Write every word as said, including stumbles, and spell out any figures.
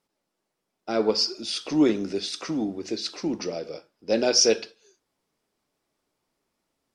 I was screwing the screw with a screwdriver. Then I said